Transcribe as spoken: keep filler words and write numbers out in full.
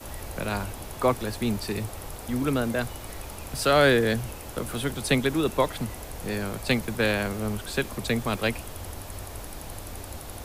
hvad der er godt glas vin til julemaden der. Og så øh, har jeg forsøgt at tænke lidt ud af boksen, øh, og tænkt lidt, hvad, hvad jeg måske selv kunne tænke mig at drikke.